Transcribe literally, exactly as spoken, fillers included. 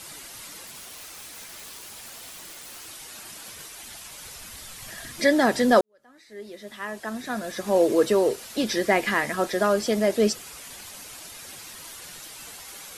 真的真的，我当时也是他刚上的时候我就一直在看，然后直到现在最